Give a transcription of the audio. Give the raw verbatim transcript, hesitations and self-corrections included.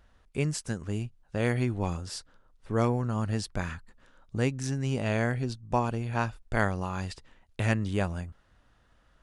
Instantly there he was, thrown on his back, legs in the air, his body half paralyzed, and yelling.